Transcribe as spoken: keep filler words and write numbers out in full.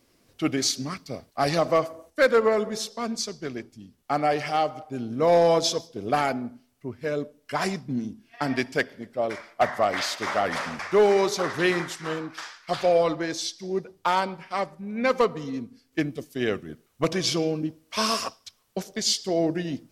to this matter. I have a federal responsibility, and I have the laws of the land to help guide me and the technical advice to guide me. Those arrangements have always stood and have never been interfered with, but it's only part of the story.